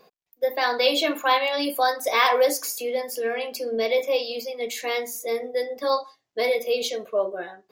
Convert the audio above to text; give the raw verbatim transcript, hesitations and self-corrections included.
The foundation primarily funds at-risk students learning to meditate using the Transcendental Meditation Program.